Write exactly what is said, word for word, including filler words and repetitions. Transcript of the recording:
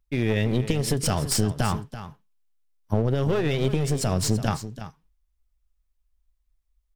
会员一定是早知道，我的会员一定是早知道。